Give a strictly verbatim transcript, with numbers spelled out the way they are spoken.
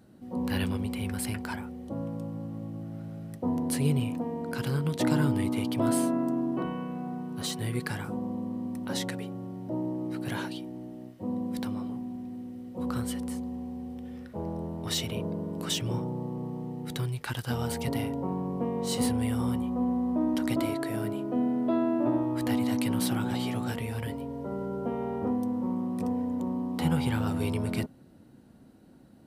誰も見ていませんから。次に体の力を抜いていきます。足の指から足首、ふくらはぎ、太もも、股関節、お尻、腰も布団に体を預けて沈むように溶けていくように、二人だけの空が広がる夜に。手のひらは上に向け